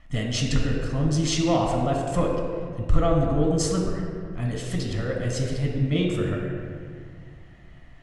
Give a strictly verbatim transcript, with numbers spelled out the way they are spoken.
Then she took her clumsy shoe off her left foot, and put on the golden slipper, and it fitted her as if it had been made for her.